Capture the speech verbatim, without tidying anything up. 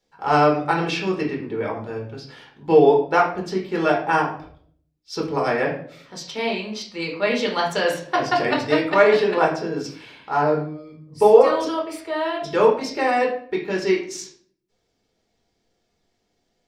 Um, and I'm sure they didn't do it on purpose, but that particular app supplier has changed the equation letters. has changed the equation letters. Um, but Still don't be scared. Don't be scared, because it's